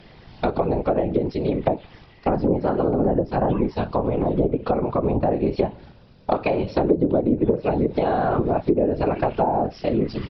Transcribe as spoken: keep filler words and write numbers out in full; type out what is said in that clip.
komen kalian Genshin Impact. Kalau misal teman-teman ada saran bisa komen aja di kolom komentar guys ya. Oke, sampai jumpa di video selanjutnya. Maaf tidak ada salah kata. Saya Yusuf.